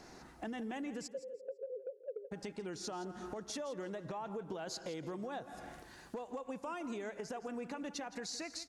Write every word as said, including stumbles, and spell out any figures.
And then many descendants particular son or children that God would bless Abram with. Well, what we find here is that when we come to chapter six,